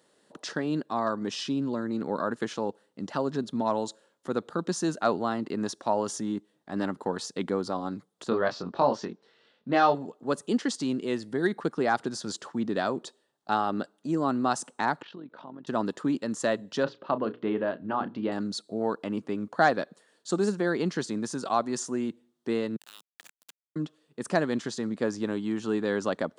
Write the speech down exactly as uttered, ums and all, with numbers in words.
train our machine learning or artificial intelligence models for the purposes outlined in this policy. And then, of course, it goes on to the rest of the policy. Now, what's interesting is very quickly after this was tweeted out, um, Elon Musk actually commented on the tweet and said, just public data, not D Ms or anything private. So this is very interesting. This has obviously been... It's kind of interesting because, you know, usually there's like a